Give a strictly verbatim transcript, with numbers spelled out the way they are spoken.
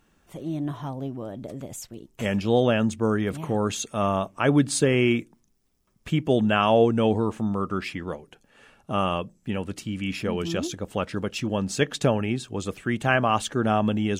in Hollywood this week. Angela Lansbury, of yeah. course. Uh, I would say people now know her from Murder, She Wrote. Uh, you know, the T V show mm-hmm. is Jessica Fletcher, but she won six Tonys, was a three-time Oscar nominee as